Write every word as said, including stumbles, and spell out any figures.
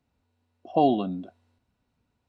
Poland.